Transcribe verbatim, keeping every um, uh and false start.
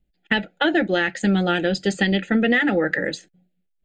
Have other blacks and mulattoes descended from banana workers?